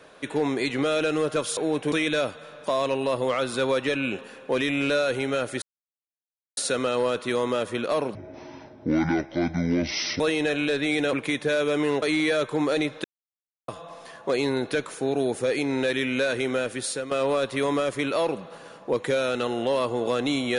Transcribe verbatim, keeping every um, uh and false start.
إجمالا وتفصيلا. قال الله عز وجل: ولله ما في السماوات وما في الأرض ولقد وصينا الذين أوتوا الكتاب من إياكم أن اتقوا الله وإن تكفروا فإن لله ما في السماوات وما في الأرض وكان الله غنيا